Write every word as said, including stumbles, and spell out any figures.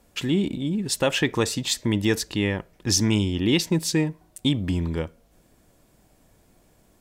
Шли и ставшие классическими детские «Змеи и лестницы» и «Бинго».